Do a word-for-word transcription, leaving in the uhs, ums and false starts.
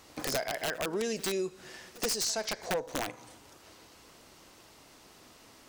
because I, I, I really do, this is such a core point.